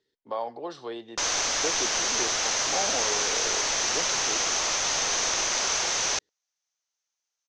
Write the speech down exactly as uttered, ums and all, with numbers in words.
Bah, en gros, je voyais des petits TikTok et tout et franchement, heu, c'était bien fichu.